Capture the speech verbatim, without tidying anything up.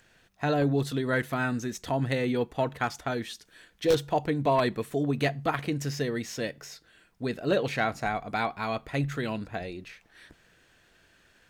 Hello Waterloo Road fans, it's Tom here, your podcast host, just popping by before we get back into Series six with a little shout out about our Patreon page.